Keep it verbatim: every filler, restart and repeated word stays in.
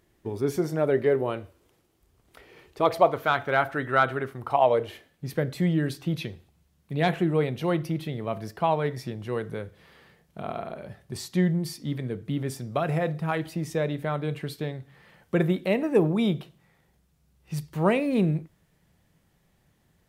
This is another good one. Talks about the fact that after he graduated from college, he spent two years teaching. And he actually really enjoyed teaching. He loved his colleagues. He enjoyed the, uh, the students, even the Beavis and Butthead types he said he found interesting. But at the end of the week, his brain